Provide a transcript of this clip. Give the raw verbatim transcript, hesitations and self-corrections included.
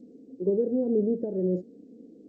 Gobernua militarren esku.